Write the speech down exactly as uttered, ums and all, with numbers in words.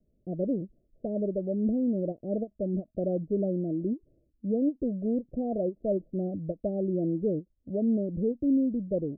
ಅವರು ಸಾವಿರದ ಒಂಬೈನೂರ ಅರವತ್ತೊಂಬತ್ತರ ಜುಲೈನಲ್ಲಿ ಎಂಟು ಗೂರ್ಖಾ ರೈಫಲ್ಸ್ನ ಬಟಾಲಿಯನ್ಗೆ ಒಮ್ಮೆ ಭೇಟಿ ನೀಡಿದ್ದರು.